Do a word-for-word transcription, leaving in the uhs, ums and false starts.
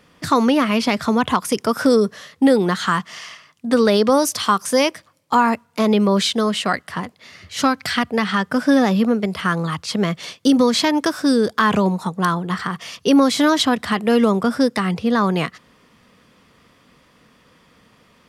เขาไม่อยากให้ใช้คำว่า toxic ก็คือหนึ่งนะคะ the labels toxic are an emotional shortcut shortcut นะคะก็คืออะไรที่มันเป็นทางลัดใช่ไหม emotion ก็คืออารมณ์ของเรานะคะ emotional shortcut โดยรวมก็คือการที่เราเนี่ย